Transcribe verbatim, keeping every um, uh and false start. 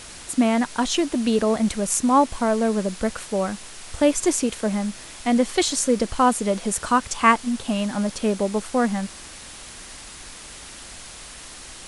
This man ushered the beetle into a small parlor with a brick floor, placed a seat for him, and officiously deposited his cocked hat and cane on the table before him.